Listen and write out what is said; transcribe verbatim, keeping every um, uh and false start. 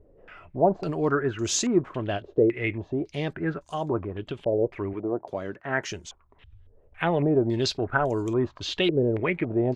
Once an order is received from that state agency, A M P is obligated to follow through with the required actions. Alameda Municipal Power released a statement in wake of the